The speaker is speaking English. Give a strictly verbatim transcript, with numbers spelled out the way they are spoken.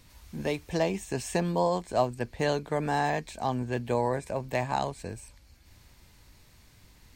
They place the symbols of the pilgrimage on the doors of their houses.